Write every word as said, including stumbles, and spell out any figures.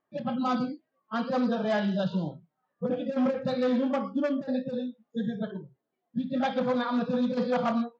département bi en termes de réalisation ba ci dem rek teg leen lu mat juróom benn tëri ci biir dëkk bi fii ci Mbàkke foog na am na tëri yu bees yoo xam ne